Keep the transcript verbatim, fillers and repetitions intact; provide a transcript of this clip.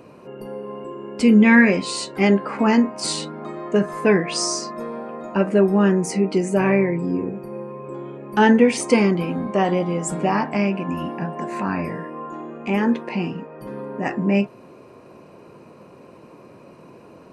to nourish and quench the thirst of the ones who desire you, understanding that it is that agony of the fire and pain that make